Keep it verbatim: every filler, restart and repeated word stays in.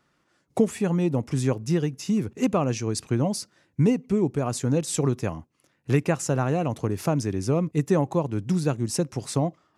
Confirmé dans plusieurs directives et par la jurisprudence, mais peu opérationnel sur le terrain. L'écart salarial entre les femmes et les hommes était encore de douze virgule sept pour cent